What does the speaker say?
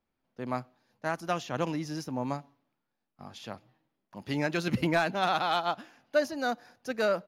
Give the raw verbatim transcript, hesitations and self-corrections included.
对吗？大家知道 shalom 的意思是什么吗？啊，shalom， 平安就是平安啊。但是呢，这个